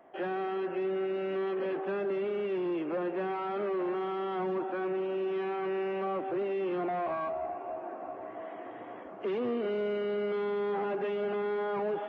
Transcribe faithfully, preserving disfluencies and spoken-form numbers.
فجعلناه سميعا بصيرا.